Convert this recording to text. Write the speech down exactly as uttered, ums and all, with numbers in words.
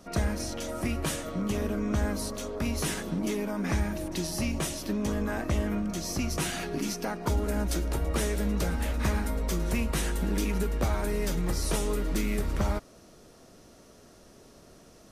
Catastrophe, and yet a masterpiece, and yet I'm half diseased. And when I am deceased, at least I go down to the grave and die happily, and leave the body of my soul to be a part.